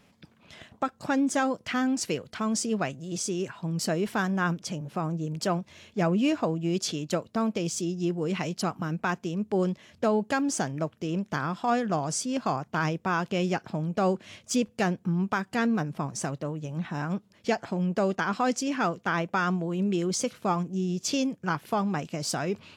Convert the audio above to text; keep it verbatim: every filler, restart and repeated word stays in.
北昆州 Townsville 湯斯維爾市洪水泛濫，情況嚴重。由於豪雨持續，當地市議會喺昨晚八點半到今晨六點打開羅斯河大壩嘅日洪道，接近五百間民房受到影響。日洪道打開之後，大壩每秒釋放二千立方米嘅水，